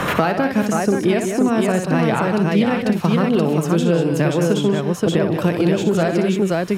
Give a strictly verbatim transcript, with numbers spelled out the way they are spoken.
Freitag hat es zum ersten Mal seit drei Jahren direkte Verhandlungen zwischen der russischen und der ukrainischen Seite